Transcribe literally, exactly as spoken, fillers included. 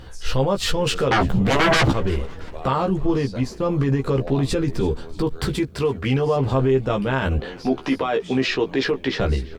সমাজ সংস্কারক ভাবে তার উপরে বিশ্রাম বেদেকর পরিচালিত তথ্যচিত্র বিনোবা ভাবে দ্য ম্যান মুক্তি পায় উনিশশো তেষট্টি সালে।